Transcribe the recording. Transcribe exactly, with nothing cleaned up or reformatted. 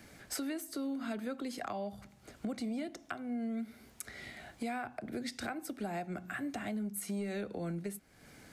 So wirst du halt wirklich auch motiviert, am, ja, wirklich dran zu bleiben an deinem Ziel und wirst